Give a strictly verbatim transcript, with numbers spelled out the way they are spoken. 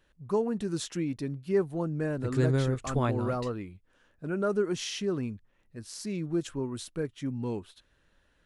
Go into the street and give one man the a lecture on twilight. morality, and another a shilling, and see which will respect you most.